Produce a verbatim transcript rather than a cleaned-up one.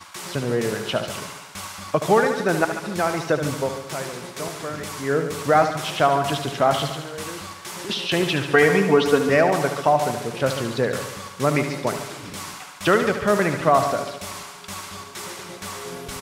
incinerator in Chester. According to the nineteen ninety-seven book titled Don't Burn It Here, Grassroots Challenges to Trash Incinerators, this change in framing was the nail in the coffin for Chester's Air. Let me explain. During the permitting process,